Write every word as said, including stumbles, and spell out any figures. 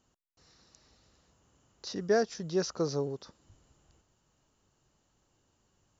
тебя чудеска зовут